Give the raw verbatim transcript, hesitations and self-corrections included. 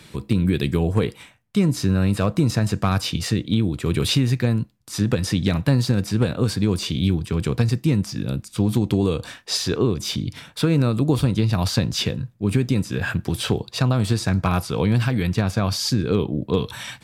有订阅的优惠。电子呢，你只要订三十八期是一千五百九十九，其实是跟纸本是一样，但是呢纸本二十六期一千五百九十九，但是电子呢足足多了十二期。所以呢如果说你今天想要省钱，我觉得电子很不错，相当于是三八折哦，因为它原价是要四千二百五十二，